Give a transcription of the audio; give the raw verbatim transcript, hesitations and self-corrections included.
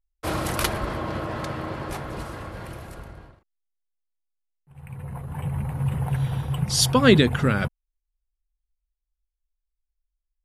Spider crab.